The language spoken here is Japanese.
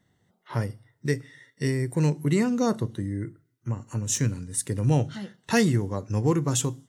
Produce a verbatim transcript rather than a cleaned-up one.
はい。で、えー、このウリアンガートという、まあ、あの州なんですけども、はい、太陽が昇る場所っ